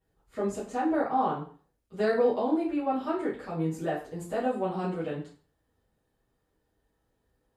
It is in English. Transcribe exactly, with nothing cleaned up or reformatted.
From September on, there will only be one hundred communes left instead of one hundred and